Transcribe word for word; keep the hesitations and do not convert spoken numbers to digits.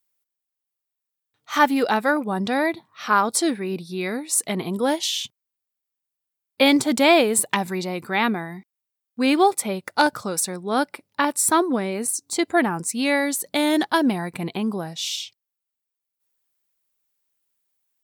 Have you ever wondered how to read years in English? In today's Everyday Grammar, we will take a closer look at some ways to pronounce years in American English.